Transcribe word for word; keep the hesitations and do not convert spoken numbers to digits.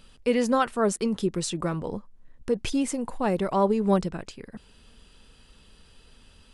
It is not for us innkeepers to grumble, but peace and quiet are all we want about here.